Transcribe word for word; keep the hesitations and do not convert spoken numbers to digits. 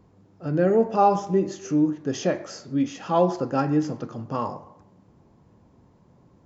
a narrow path leads through the shacks which house the guardians of the compound